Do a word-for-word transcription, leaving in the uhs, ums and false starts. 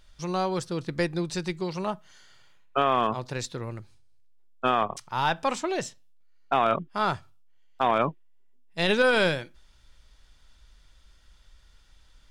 svona, veist, þú ert í beinni útsettingu og svona á treystur honum Já. Það er bara svoleiðis Já, já ha. Já, já Heyrðu